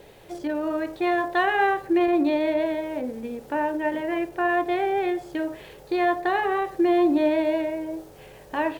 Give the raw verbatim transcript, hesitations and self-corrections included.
Kietach meneli pagalvei padėsiu, kietach meneli. Aš